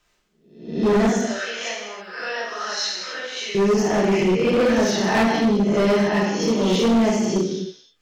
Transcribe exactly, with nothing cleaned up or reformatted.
Il instaure également une collaboration fructueuse avec les fédérations affinitaires actives en gymnastique.